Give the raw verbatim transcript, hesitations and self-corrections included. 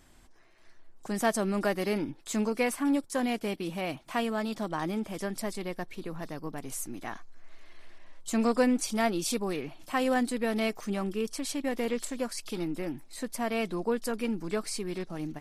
군사 전문가들은 중국의 상륙전에 대비해 타이완이 더 많은 대전차 지뢰가 필요하다고 말했습니다. 중국은 지난 이십오일 타이완 주변에 군용기 칠십여 대를 출격시키는 등 수차례 노골적인 무력 시위를 벌인 바